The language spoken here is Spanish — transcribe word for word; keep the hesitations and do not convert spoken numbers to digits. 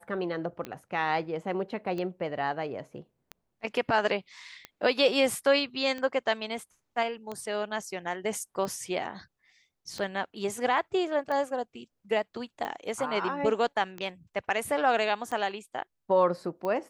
caminando por las calles, hay mucha calle empedrada y así. Ay, qué padre. Oye, y estoy viendo que también está el Museo Nacional de Escocia. Suena, y es gratis, la entrada es grati- gratuita. Es en Ay, Edimburgo también. ¿Te parece? Lo agregamos a la lista. por supuesto.